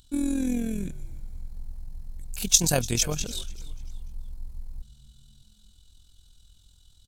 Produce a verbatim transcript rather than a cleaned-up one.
Kitchens have dishwashers.